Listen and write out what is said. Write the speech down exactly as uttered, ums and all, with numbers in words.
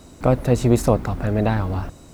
ก็ใช้ชีวิตโสดต่อไปไม่ได้หรอวะ